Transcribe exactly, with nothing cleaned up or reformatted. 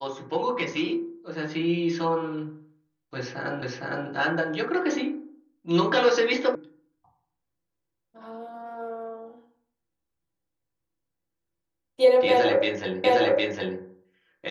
O supongo que sí, o sea, sí son, pues andan, andan, yo creo que sí. Nunca los he visto. Ah, ¿tiene pelo? Piénsale, piénsale, piénsale, ¿Pelo? piénsale.